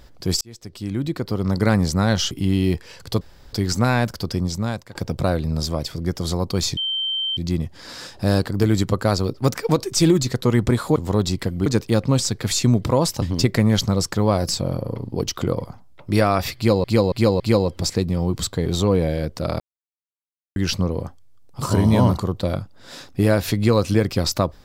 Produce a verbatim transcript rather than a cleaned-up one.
То есть есть такие люди, которые на грани, знаешь, и кто-то их знает, кто-то не знает, как это правильно назвать, вот где-то в золотой середине, когда люди показывают. Вот, вот те люди, которые приходят, вроде как бы ходят и относятся ко всему просто, uh-huh. те, конечно, раскрываются очень клево. Я офигел, гел, гел, гел от последнего выпуска Зоя, это Шнурова. Охрененно uh-huh. крутая. Я офигел от Лерки Остап.